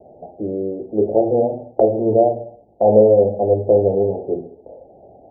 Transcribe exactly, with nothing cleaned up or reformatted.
y mi traje ayuda a no a mantener un